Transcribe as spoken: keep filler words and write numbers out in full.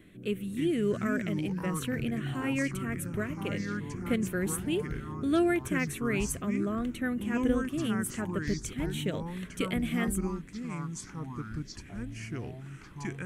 if you are an investor in a higher tax bracket. Conversely, lower tax rates on long-term capital gains have the potential to enhance